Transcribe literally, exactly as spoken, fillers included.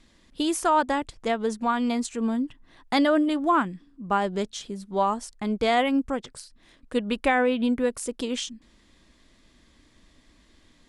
He saw that there was one instrument, and only one, by which his vast and daring projects could be carried into execution.